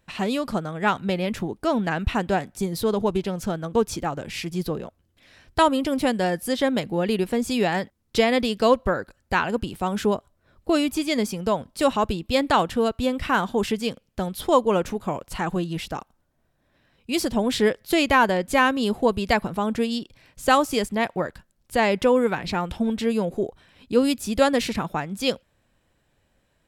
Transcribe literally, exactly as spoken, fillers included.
很有可能让美联储更难判断紧缩的货币政策能够起到的实际作用。道明证券的资深美国利率分析员 Janet Goldberg 打了个比方说，过于激进的行动就好比边倒车边看后视镜，等错过了出口才会意识到。与此同时，最大的加密货币贷款方之一 Celsius Network 在周日晚上通知用户，由于极端的市场环境，